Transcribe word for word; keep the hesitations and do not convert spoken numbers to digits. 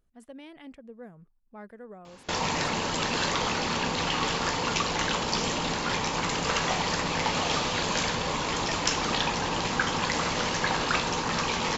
As the man entered the room, Margaret arose.